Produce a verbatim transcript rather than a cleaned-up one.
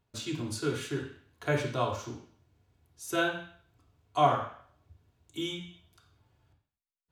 系统测试开始倒数，三、二、一。